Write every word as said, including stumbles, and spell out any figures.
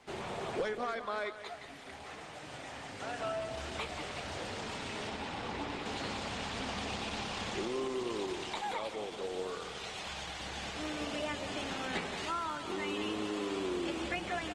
Wave hi, Mike. Hi, Mike. Ooh, double door. Ooh, we have the same one. Oh, it's raining. It's sprinkling.